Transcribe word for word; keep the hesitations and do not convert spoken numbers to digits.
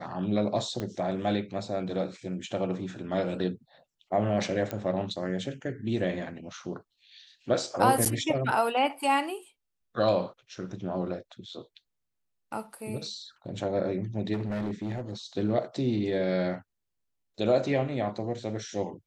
عاملة القصر بتاع الملك مثلا دلوقتي كانوا بيشتغلوا فيه في المغرب، عملوا مشاريع في فرنسا، هي شركة كبيرة يعني مشهورة. بس هو اه، كان شركة بيشتغل. مقاولات يعني. اه شركة مقاولات بالظبط. اوكي. بس كان شغال مدير مالي فيها، بس دلوقتي آه، دلوقتي يعني يعتبر ساب الشغل.